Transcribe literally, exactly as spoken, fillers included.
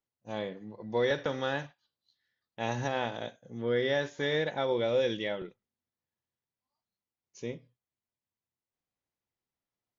A ver, voy a tomar, ajá, voy a ser abogado del diablo, ¿sí?